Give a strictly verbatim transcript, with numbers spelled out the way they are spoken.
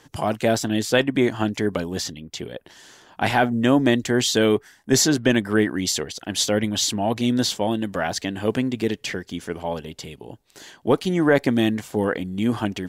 podcast, and I decided to be a hunter by listening to it. I have no mentor, so this has been a great resource. I'm starting with small game this fall in Nebraska and hoping to get a turkey for the holiday table. What can you recommend for a new hunter